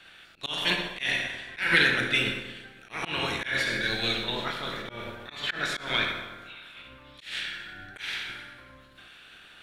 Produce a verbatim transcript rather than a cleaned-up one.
Golfing? Yeah, not really my thing. I don't know what accent that was, bro. I felt like, uh, I was trying to sound like